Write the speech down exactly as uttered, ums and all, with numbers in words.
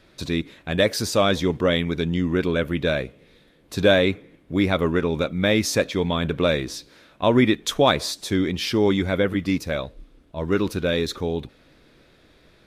and exercise your brain with a new riddle every day. Today, we have a riddle that may set your mind ablaze. I'll read it twice to ensure you have every detail. Our riddle today is called